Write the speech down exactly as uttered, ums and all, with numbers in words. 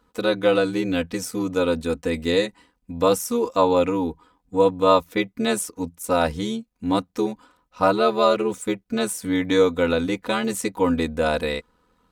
ಚಿತ್ರಗಳಲ್ಲಿ ನಟಿಸುವುದರ ಜೊತೆಗೆ ಬಸು ಅವರು ಒಬ್ಬ ಫಿಟ್ನೆಸ್ ಉತ್ಸಾಹಿ ಮತ್ತು ಹಲವಾರು ಫಿಟ್ನೆಸ್ ವಿಡಿಯೋಗಳಲ್ಲಿ ಕಾಣಿಸಿಕೊಂಡಿದ್ದಾರೆ.